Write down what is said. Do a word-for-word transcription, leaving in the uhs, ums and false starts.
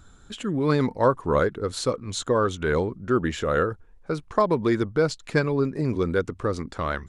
Mister William Arkwright of Sutton Scarsdale, Derbyshire, has probably the best kennel in England at the present time.